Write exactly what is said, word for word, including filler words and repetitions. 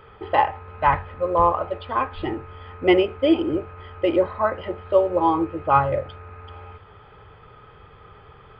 Manifest. Back to the law of attraction. Many things that your heart has so long desired.